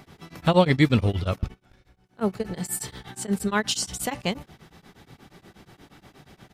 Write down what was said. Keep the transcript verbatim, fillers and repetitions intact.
How long have you been holed up? Oh, goodness. Since March second.